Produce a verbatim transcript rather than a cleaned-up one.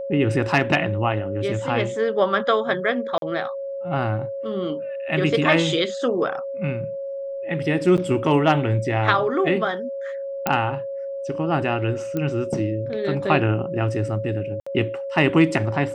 因为有些太 black and white 了，有些太也是也是我们都很认同了啊。嗯，有些太学术了。嗯 ，M B T I 就足够让人家好入门啊，足够让人家认识认识自己，更快的了解身边的人，也他也不会讲的太